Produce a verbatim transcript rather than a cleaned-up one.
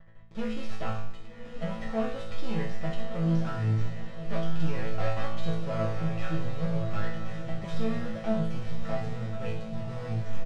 Here he stopped, and a torrent of tears gushed from his eyes. Such tears are apt to flow from a true womanhood, the source of anything surprisingly great and glorious.